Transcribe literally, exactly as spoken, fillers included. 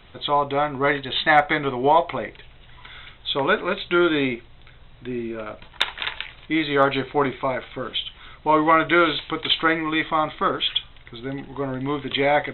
That's all done, ready to snap into the wall plate. So let, let's do the the uh, Easy R J forty-five first. What we want to do is put the string relief on first, because then we're going to remove the jacket